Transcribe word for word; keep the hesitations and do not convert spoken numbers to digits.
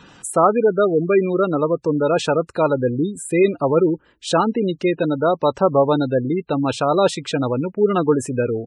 ಸಾವಿರದ ಒಂಬೈನೂರ ನಲವತ್ತೊಂದರ ಶರತ್ಕಾಲದಲ್ಲಿ ಸೇನ್ ಅವರು ಶಾಂತಿನಿಕೇತನದ ಪಥ ಭವನದಲ್ಲಿ ತಮ್ಮ ಶಾಲಾ ಶಿಕ್ಷಣವನ್ನು ಪೂರ್ಣಗೊಳಿಸಿದರು.